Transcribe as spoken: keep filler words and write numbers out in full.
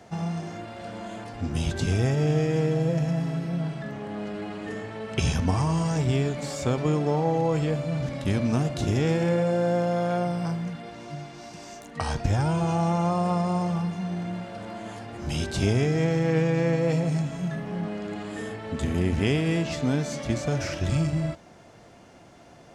Метель, и мается былое в темноте. Опять метель, две вечности сошли.